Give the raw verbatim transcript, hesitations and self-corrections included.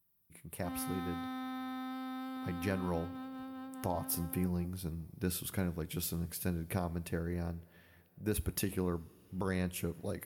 encapsulated my general thoughts and feelings, and this was kind of like just an extended commentary on this particular branch of like